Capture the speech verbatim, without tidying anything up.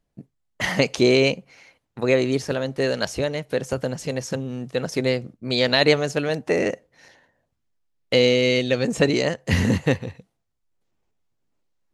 que voy a vivir solamente de donaciones, pero esas donaciones son donaciones millonarias mensualmente, eh, lo pensaría.